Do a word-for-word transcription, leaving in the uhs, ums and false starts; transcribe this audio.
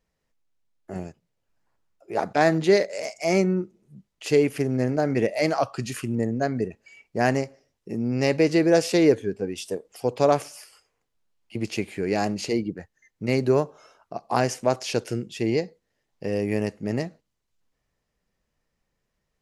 Evet. Ya bence en şey filmlerinden biri. En akıcı filmlerinden biri. Yani e, N B C biraz şey yapıyor tabii işte. Fotoğraf gibi çekiyor. Yani şey gibi. Neydi o? A- Ice Watch Shot'ın şeyi e, yönetmeni.